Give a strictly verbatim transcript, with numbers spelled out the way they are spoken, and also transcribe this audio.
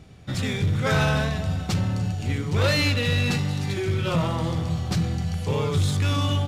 To cry, you waited too long for school.